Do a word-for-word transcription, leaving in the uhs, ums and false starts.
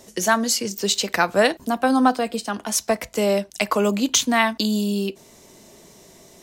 Zamysł jest dość ciekawy. Na pewno ma to jakieś tam aspekty ekologiczne i